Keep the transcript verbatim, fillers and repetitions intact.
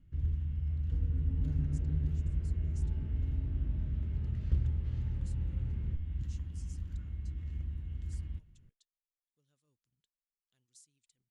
will have opened and received him.